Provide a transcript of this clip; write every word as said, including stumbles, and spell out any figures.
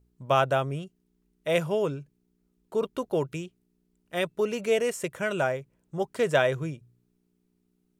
बादामी, ऐहोल, कुर्तुकोटी ऐं पुलिगेरे सिखण लाइ मुख्य जाइ हुई।